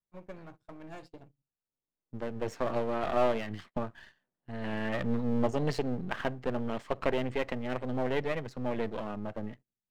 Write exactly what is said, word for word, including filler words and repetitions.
ممكن ما تخمنهاش يعني. ب بس هو هو آه، يعني هو آآ م ما أظنش إن حد لمّا فكّر يعني فيها كان يعرف إن هُم ولاده يعني، بس هُم ولاده آه عامةً يعني.